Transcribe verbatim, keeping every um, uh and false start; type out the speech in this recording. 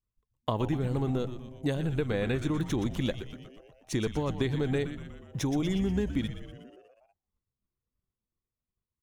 അവധി വേണമെന്ന് ഞാൻ എന്റെ മാനേജരോട് ചോദിക്കില്ല. ചിലപ്പോ അദ്ദേഹം എന്നെ ജോലിയിൽ നിന്നേ പിരി